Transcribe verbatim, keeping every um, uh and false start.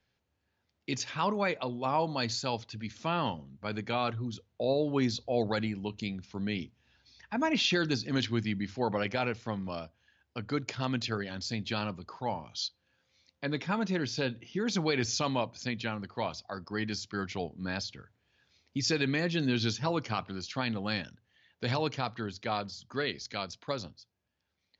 It's how do I allow myself to be found by the God who's always already looking for me? I might have shared this image with you before, but I got it from uh, a good commentary on Saint John of the Cross. And the commentator said, here's a way to sum up Saint John of the Cross, our greatest spiritual master. He said, imagine there's this helicopter that's trying to land. The helicopter is God's grace, God's presence.